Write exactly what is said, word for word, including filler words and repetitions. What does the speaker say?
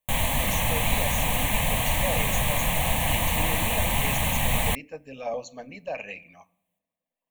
Historio estas, kiel tiurilaj estas margaritas de la Osmanida Regno.